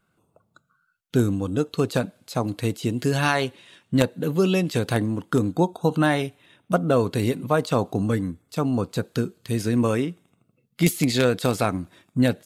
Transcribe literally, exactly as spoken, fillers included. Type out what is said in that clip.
Từ một nước thua trận trong Thế chiến thứ hai, Nhật đã vươn lên trở thành một cường quốc hôm nay, bắt đầu thể hiện vai trò của mình trong một trật tự thế giới mới. Kissinger cho rằng Nhật